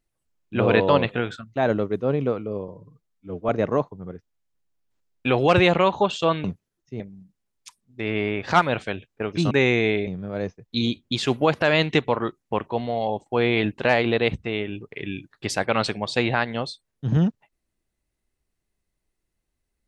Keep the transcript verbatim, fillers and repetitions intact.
Los Los, bretones creo que son. claro, los bretones y los, los, los guardias rojos, me parece. Los guardias rojos son Sí, de Hammerfell, creo que son sí, sí, de... me parece. Y, y supuestamente por, por cómo fue el tráiler este, el, el que sacaron hace como seis años, Ujú.